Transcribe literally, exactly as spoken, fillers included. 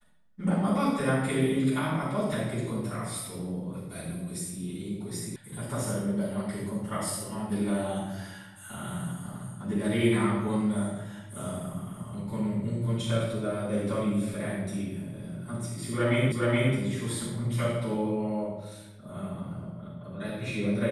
Beh, ma a volte anche il, a, a volte anche il contrasto è bello in questi, in questi. In realtà sarebbe bello anche il contrasto, no? Del, eh, dell'arena con, eh, con un, un concerto da- dai toni differenti. Eh, anzi, sicuramente, sicuramente se ci fosse un concerto, eh, avrei, mi ci andrei